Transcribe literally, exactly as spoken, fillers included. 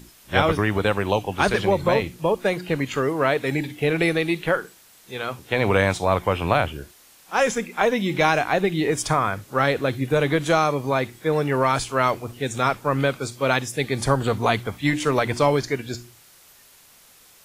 You have to agree with every local decision I think, well, he's both, made. Both things can be true, right? They needed Kennedy and they need Kurt. You know, Kenny would have answered a lot of questions last year. I just think I think you got it. I think you, it's time, right? Like you've done a good job of like filling your roster out with kids not from Memphis, but I just think in terms of like the future, like it's always good to just